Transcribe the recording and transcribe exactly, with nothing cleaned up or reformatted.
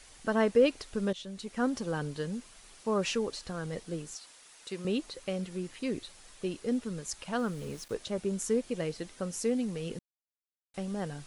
but I begged permission to come to London, for a short time at least, to meet and refute the infamous calumnies which had been circulated concerning me in a manner.